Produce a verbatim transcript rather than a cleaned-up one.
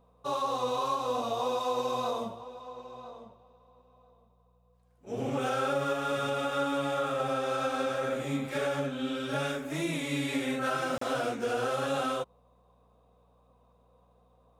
أولئك الذين هداهم